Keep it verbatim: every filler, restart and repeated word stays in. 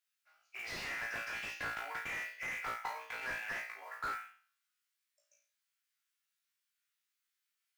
insieme data lista due è accolto nel network.